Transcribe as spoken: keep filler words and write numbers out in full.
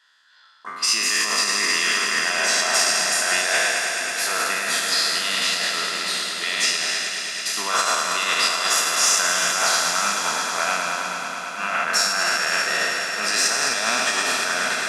Porque si es de conseguir, yo creo que nada es fácil en esta vida. Todo tiene su experiencia, todo tiene su vivencia. Tú vas aprendiendo, vas también vas sumando, mejorando una persona diferente. Entonces, ¿sabes? Me da mucho gusto también